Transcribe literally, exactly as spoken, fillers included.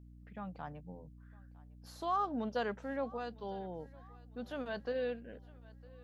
필요한 게 아니고 수학 문제를 풀려고 해도 요즘 애들